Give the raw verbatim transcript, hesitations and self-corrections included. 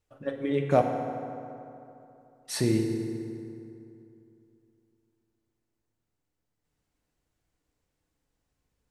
Let me cap. Sí.